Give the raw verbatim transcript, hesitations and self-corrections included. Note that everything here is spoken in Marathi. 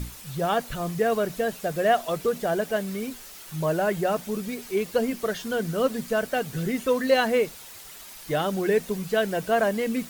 या थांब्यावरच्या सगळ्या ऑटो चालकांनी मला यापूर्वी एकही प्रश्न न विचारता घरी सोडले आहे. त्यामुळे तुमच्या नकाराने मी